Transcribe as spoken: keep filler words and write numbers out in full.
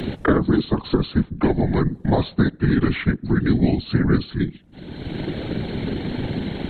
Every successive government must take leadership renewal seriously.